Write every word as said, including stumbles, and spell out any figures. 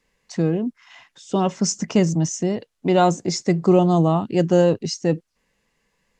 atıyorum. Sonra fıstık ezmesi, biraz işte granola ya da işte